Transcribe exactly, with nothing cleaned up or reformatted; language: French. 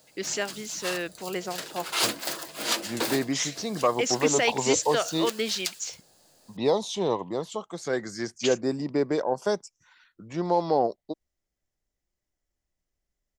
le service euh, pour les enfants. Du babysitting, bah, vous Est-ce pouvez que le ça trouver existe aussi. en Égypte? Bien sûr, bien sûr que ça existe. Il y a des lits bébés. En fait, du moment où